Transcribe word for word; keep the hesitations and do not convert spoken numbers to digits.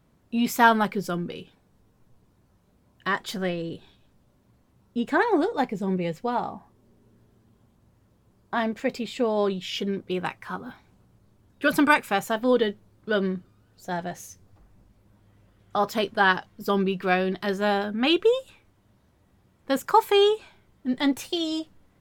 You sound like a zombie. Actually, you kind of look like a zombie as well. I'm pretty sure you shouldn't be that colour. Do you want some breakfast? I've ordered room service. I'll take that zombie groan as a maybe. There's coffee and, and tea